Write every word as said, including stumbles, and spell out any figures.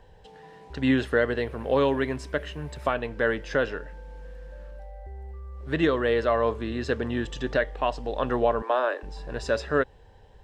to be used for everything from oil rig inspection to finding buried treasure. VideoRay's R O Vs have been used to detect possible underwater mines and assess hurricanes.